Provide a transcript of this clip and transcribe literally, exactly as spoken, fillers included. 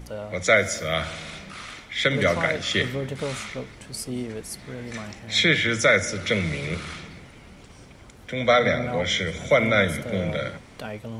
我在此啊深表感谢。事实在此证明，中巴两国是患难与共的